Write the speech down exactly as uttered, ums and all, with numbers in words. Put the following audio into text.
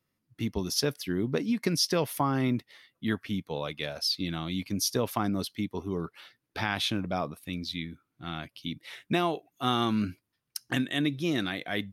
people to sift through, but you can still find your people, I guess. You know, you can still find those people who are passionate about the things you uh, keep. Now, um, and and again, I, I